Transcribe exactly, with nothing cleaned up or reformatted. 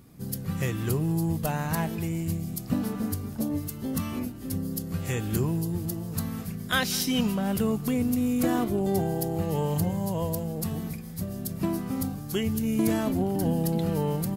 Hello, Bale. Hello, Ashimalo Beniawo. Beniawo.